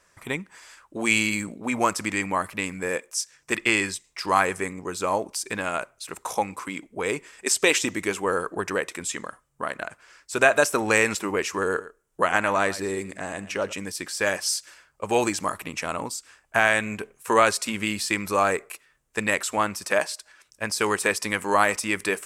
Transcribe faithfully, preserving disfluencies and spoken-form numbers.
marketing. We we want to be doing marketing that that is driving results in a sort of concrete way, especially because we're we're direct to consumer right now. So that that's the lens through which we're we're analyzing and judging the success of all these marketing channels. And for us, T V seems like the next one to test. And so we're testing a variety of different